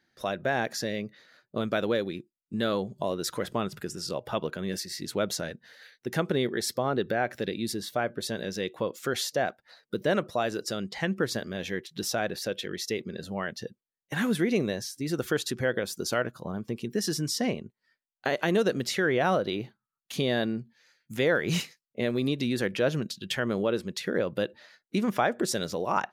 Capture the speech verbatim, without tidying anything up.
replied back saying, oh, and by the way, we know all of this correspondence because this is all public on the S E C's website. The company responded back that it uses five percent as a, quote, first step, but then applies its own ten percent measure to decide if such a restatement is warranted. And I was reading this. These are the first two paragraphs of this article, and I'm thinking, this is insane. I, I know that materiality can vary, and we need to use our judgment to determine what is material, but even five percent is a lot.